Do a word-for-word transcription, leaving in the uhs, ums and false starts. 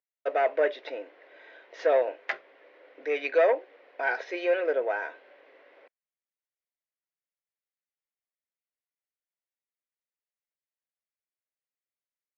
about budgeting. So there you go. I'll see you in a little while.